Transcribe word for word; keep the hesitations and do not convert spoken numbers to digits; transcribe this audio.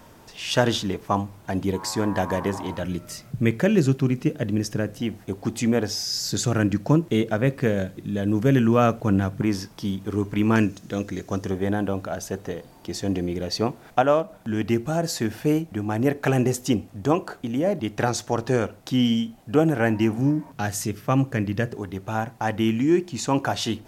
charge les femmes en direction d'Agadez et d'Arlit. Mais quand les autorités administratives et coutumières se sont rendues compte, et avec euh, la nouvelle loi qu'on a prise qui réprimande donc, les contrevenants donc, à cette question de migration, alors le départ se fait de manière clandestine. Donc il y a des transporteurs qui donnent rendez-vous à ces femmes candidates au départ à des lieux qui sont cachés.